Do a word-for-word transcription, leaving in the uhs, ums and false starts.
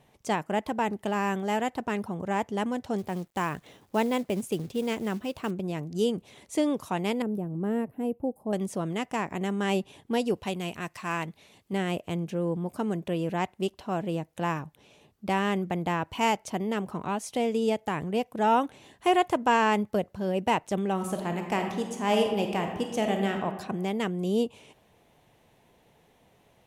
จากรัฐบาลกลางและรัฐบาลของรัฐและมณฑลต่างๆว่านั่นเป็นสิ่งที่แนะนำให้ทำเป็นอย่างยิ่งซึ่งขอแนะนำอย่างมากให้ผู้คนสวมหน้ากากอนามัยเมื่ออยู่ภายในอาคารนายแอนดรูว์มุขมนตรีรัฐวิกตอเรียกล่าวด้านบรรดาแพทย์ชั้นนำของออสเตรเลียต่างเรียกร้องให้รัฐบาลเปิดเผยแบบจำลองสถานการณ์ที่ใช้ในการพิจารณาออกคำแนะนำนี้